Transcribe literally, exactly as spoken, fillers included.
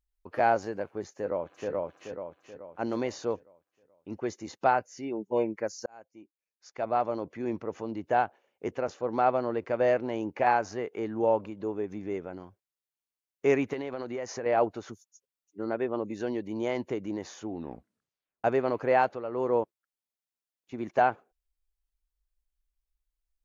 case da queste rocce, rocce, rocce, rocce. Hanno messo in questi spazi, un po' incassati, scavavano più in profondità e trasformavano le caverne in case e luoghi dove vivevano. E ritenevano di essere autosufficienti, non avevano bisogno di niente e di nessuno. Avevano creato la loro civiltà